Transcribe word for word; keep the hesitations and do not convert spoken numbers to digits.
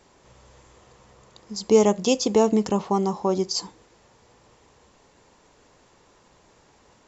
сбер а где тебя в микрофон находится